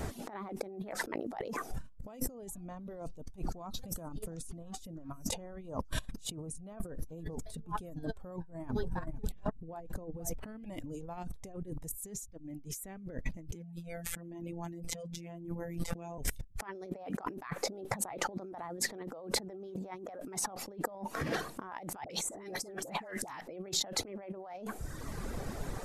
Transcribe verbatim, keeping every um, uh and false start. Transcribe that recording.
that I didn't hear from anybody. Weigel is a member of the Pikwakanagan First Nation in Ontario. She was never able to begin the program. Weigel was permanently locked out of the system in December and didn't hear from anyone until January twelfth. Finally, they had gotten back to me because I told them that I was going to go to the media and get myself legal uh, advice. And as soon as I heard that, they reached out to me right away.